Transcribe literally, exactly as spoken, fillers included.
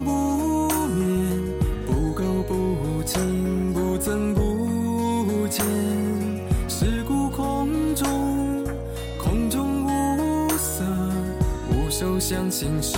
不眠，不垢不净，不增不减，是故空中，空中无色，无受想行识。